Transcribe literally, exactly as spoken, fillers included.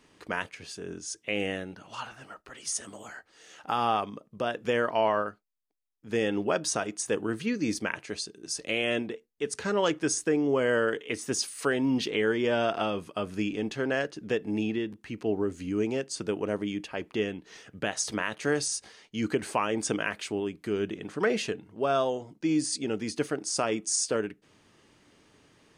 mattresses, and a lot of them are pretty similar. Um, but there are then websites that review these mattresses, and it's kind of like this thing where it's this fringe area of, of the internet that needed people reviewing it so that whenever you typed in best mattress, you could find some actually good information. Well, these, you know, these different sites started